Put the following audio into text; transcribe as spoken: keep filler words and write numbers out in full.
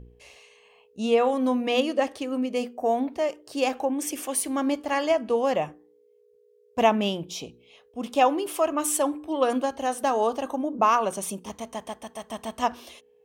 E eu, no meio daquilo, me dei conta que é como se fosse uma metralhadora para a mente, porque é uma informação pulando atrás da outra como balas, assim, tá, tá, tá, tá, tá, tá, tá, tá.